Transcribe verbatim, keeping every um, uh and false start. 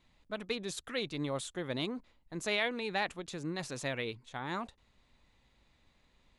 But be discreet in your scrivening, and say only that which is necessary, child.